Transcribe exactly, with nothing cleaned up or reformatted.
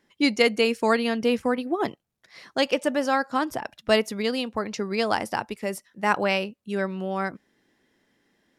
You did day forty on day forty-one. Like, it's a bizarre concept, but it's really important to realize that, because that way you are more